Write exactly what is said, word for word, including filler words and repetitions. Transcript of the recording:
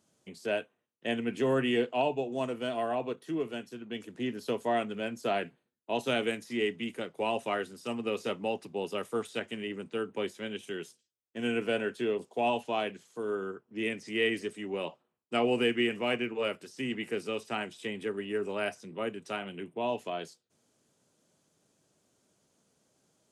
set, and the majority, all but one event, or all but two events that have been competed so far on the men's side, also have N C A A B-cut qualifiers, and some of those have multiples. Our first, second, and even third place finishers in an event or two have qualified for the N C A As, if you will. Now, will they be invited? We'll have to see, because those times change every year, the last invited time and who qualifies.